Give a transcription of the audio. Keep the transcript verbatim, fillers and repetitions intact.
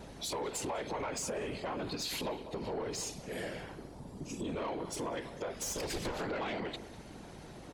So it's like when I say, kind of just float the voice. Yeah. You know, it's like that's, that's a different language.